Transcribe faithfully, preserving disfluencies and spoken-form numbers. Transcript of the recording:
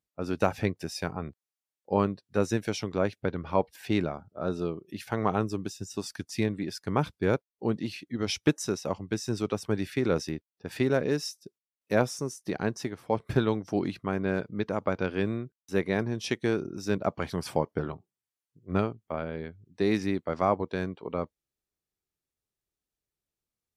Also da fängt es ja an. Und da sind wir schon gleich bei dem Hauptfehler. Also ich fange mal an, so ein bisschen zu skizzieren, wie es gemacht wird. Und ich überspitze es auch ein bisschen so, dass man die Fehler sieht. Der Fehler ist erstens, die einzige Fortbildung, wo ich meine Mitarbeiterinnen sehr gern hinschicke, sind Abrechnungsfortbildungen. Ne? Bei Daisy, bei Warbodent oder